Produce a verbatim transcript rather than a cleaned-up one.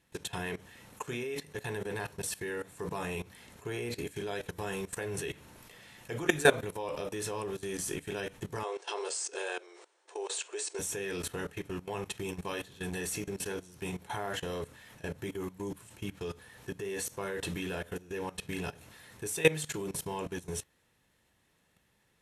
the time. Create a kind of an atmosphere for buying. Create, if you like, a buying frenzy. A good example of, all, of this always is, if you like, the Brown Thomas um, post-Christmas sales, where people want to be invited and they see themselves as being part of a bigger group of people that they aspire to be like, or that they want to be like. The same is true in small business.